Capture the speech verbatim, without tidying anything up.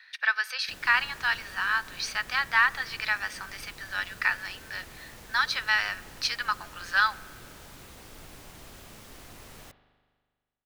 Para vocês ficarem atualizados, se até a data de gravação desse episódio, caso ainda não tiver tido uma conclusão,